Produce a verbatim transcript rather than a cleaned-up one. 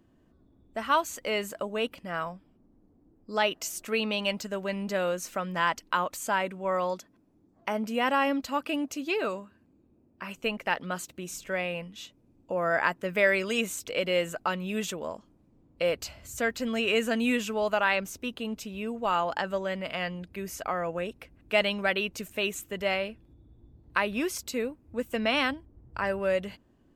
The house is awake now, light streaming into the windows from that outside world, and yet I am talking to you. I think that must be strange, or at the very least it is unusual. It certainly is unusual that I am speaking to you while Evelyn and Goose are awake, getting ready to face the day. I used to, with the man. I would